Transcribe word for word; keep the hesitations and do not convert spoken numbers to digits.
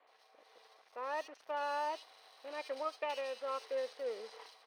Side to side. And I can work that edge off there too.